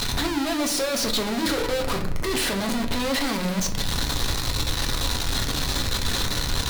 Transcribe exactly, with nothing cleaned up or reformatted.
I never saw such a little awkward, good-for-nothing pair of hands.